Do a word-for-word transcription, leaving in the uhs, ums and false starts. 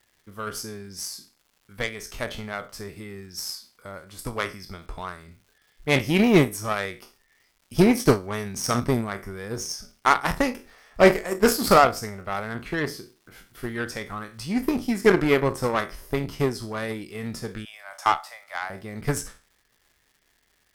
versus Vegas catching up to his uh, just the way he's been playing. Man, he needs like he needs to win something like this. I, I think like this is what I was thinking about, and I'm curious for your take on it. Do you think he's going to be able to like think his way into being a top ten guy again? Because